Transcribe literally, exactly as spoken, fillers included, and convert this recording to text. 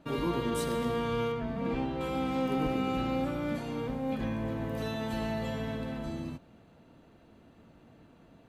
Bulurum seni.